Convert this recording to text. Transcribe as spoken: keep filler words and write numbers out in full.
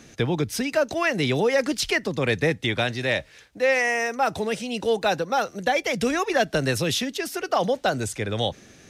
で僕追加公演でようやくチケット取れてっていう感じで、でまあこの日に行こうかと、まあ大体土曜日だったんでそれ集中するとは思ったんですけれども、